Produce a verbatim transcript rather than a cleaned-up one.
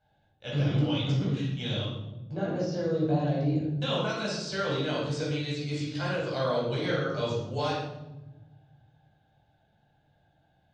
at that point, you know? Not necessarily a bad idea. No, not necessarily, no, 'cause, I mean, if you if you kind of are aware of what